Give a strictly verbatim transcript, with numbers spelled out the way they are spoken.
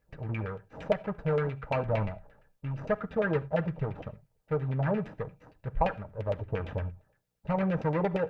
Leader, Secretary Cardona, the Secretary of Education for the United States Department of Education, telling us a little bit